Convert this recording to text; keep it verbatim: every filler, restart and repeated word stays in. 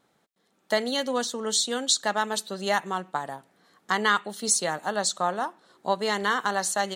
Tenia dues solucions que vam estudiar amb el pare: anar oficial a l'escola o bé anar a la Salle